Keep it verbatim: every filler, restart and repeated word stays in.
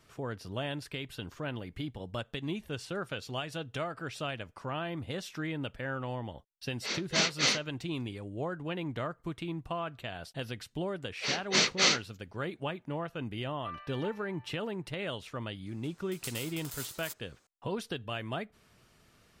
for its landscapes and friendly people, but beneath the surface lies a darker side of crime, history, and the paranormal. Since two thousand seventeen, the award-winning Dark Poutine podcast has explored the shadowy corners of the Great White North and beyond, delivering chilling tales from a uniquely Canadian perspective. Hosted by Mike